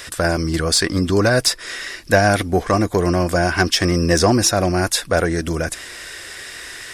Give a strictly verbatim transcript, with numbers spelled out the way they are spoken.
و میراث این دولت در بحران کرونا و همچنین نظام سلامت برای دولت.